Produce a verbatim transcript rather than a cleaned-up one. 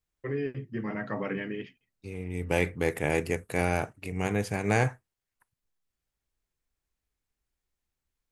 Oh, nih, gimana kabarnya nih? Ini baik-baik aja, Kak. Gimana sana?